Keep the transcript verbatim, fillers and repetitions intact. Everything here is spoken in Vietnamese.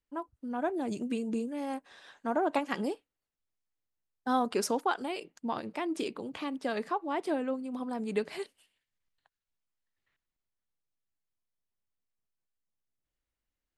nó nó rất là diễn biến biến ra, nó rất là căng thẳng ấy. Ờ, kiểu số phận ấy, mọi các anh chị cũng than trời khóc quá trời luôn nhưng mà không làm gì được hết.